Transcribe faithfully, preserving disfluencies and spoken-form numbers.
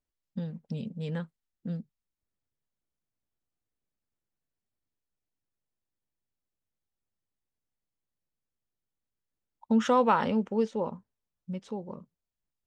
嗯，你你呢？嗯红烧吧，因为我不会做，没做过。